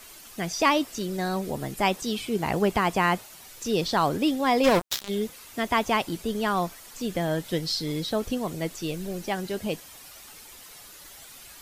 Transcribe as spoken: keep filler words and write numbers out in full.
那下一集呢，我们再继续来为大家介绍另外六支，那大家一定要记得准时收听我们的节目，这样就可以